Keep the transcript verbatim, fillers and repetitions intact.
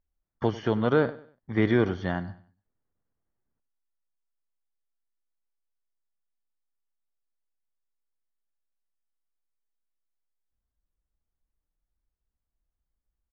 pozisyonları veriyoruz yani.